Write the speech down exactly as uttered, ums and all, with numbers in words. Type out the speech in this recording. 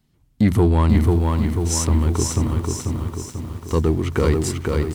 I wołanie, wołanie, wołanie samego, samego, samego, Tadeusz Gajc.